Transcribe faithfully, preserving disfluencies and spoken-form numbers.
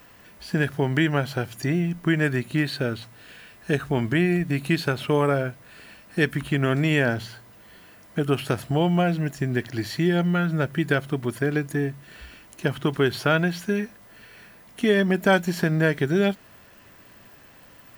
στην εκπομπή μας αυτή που είναι δική σας εκπομπή, δική σας ώρα επικοινωνίας με το σταθμό μας, με την εκκλησία μας, να πείτε αυτό που θέλετε και αυτό που αισθάνεστε, και μετά τις εννιά και τέσσερα